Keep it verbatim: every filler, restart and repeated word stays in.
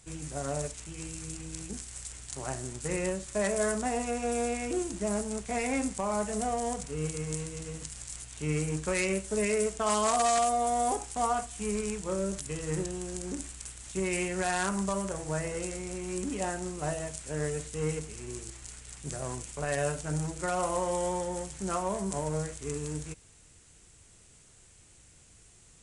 the key. When this fair maiden came for to know this, she quickly thought what she would do. She rambled away and left her city, those pleasant groves no more to be.